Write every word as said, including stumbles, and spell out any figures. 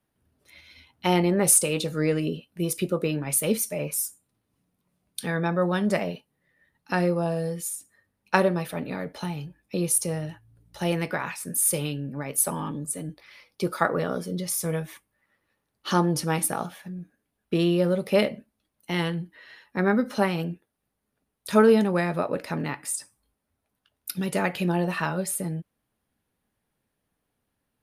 And in this stage of really these people being my safe space, I remember one day I was out in my front yard playing. I used to play in the grass and sing, write songs and do cartwheels and just sort of hum to myself and be a little kid. And I remember playing, totally unaware of what would come next. My dad came out of the house and